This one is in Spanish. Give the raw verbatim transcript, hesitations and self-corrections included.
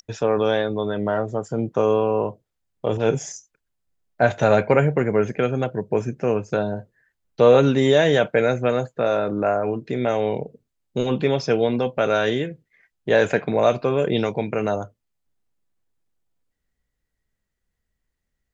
desorden, donde más hacen todo, o sea, es, hasta da coraje porque parece que lo hacen a propósito, o sea, todo el día y apenas van hasta la última o un último segundo para ir y a desacomodar todo y no compra nada.